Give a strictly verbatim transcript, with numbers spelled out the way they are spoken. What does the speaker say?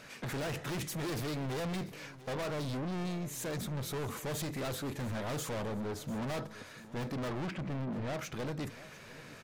Vielleicht trifft es mir deswegen mehr mit, aber der Juli ist ein, so vorsichtig ausgedrückt, ein herausforderndes Monat, während im August und im Herbst relativ